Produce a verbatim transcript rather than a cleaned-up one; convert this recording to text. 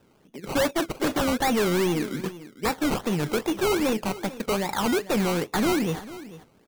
生活的に多分楽しても出てくるんかった人があるともあるんです。